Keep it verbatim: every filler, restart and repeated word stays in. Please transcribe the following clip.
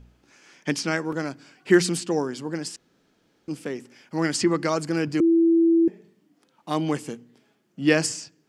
And tonight we're going to hear some stories. We're going to see some faith. And we're going to see what God's going to do. I'm with it. Yes,